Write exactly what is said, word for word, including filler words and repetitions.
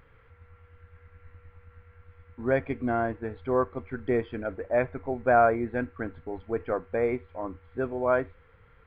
recognize the historical tradition of the ethical values and principles which are based on civilized